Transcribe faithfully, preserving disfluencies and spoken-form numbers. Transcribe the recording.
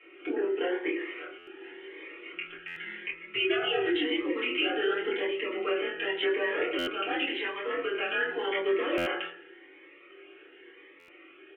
drastis. Tindak lanjut Komunik adalah petani Kabupaten Banjarbaru, terutama di Kecamatan Betangan, Kuala Betara.